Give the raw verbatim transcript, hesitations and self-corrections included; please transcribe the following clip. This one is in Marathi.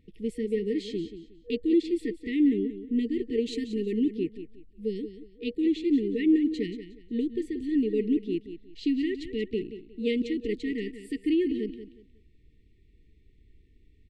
एकविसाव्या वर्षी एकोणीसशे सत्त्याण्णव नगर परिषद निवडणुकीत व एकोणीसशे नव्याण्णवच्या लोकसभा निवडणुकीत शिवराज पाटील यांच्या प्रचारात सक्रिय भाग